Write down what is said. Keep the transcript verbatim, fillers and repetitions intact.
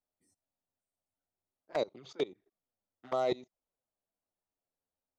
É, não sei. Mas